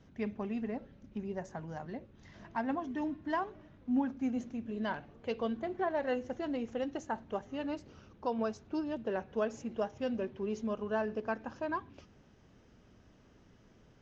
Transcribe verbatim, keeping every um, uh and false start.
tiempo libre y vida saludable. Hablamos de un plan multidisciplinar que contempla la realización de diferentes actuaciones como estudios de la actual situación del turismo rural de Cartagena,